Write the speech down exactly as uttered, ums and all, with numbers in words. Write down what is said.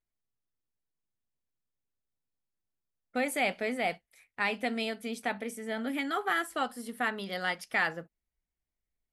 Pois é, pois é. Aí também a gente tá precisando renovar as fotos de família lá de casa.